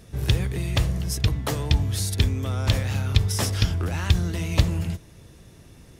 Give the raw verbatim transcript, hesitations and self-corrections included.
There is a ghost in my house rattling.